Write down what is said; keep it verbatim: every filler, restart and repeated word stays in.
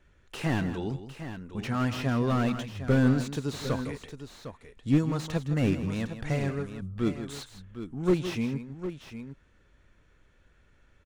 Candle, which I shall light, burns to the socket. You must have made me a pair of boots, reaching, reaching.